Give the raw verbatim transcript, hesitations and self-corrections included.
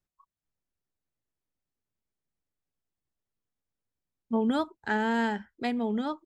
Màu nước à, ben màu nước.